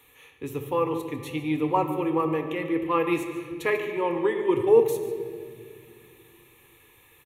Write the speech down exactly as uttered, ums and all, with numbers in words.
As the finals continue, the one forty-one Mount Gambier Pioneers taking on Ringwood Hawks.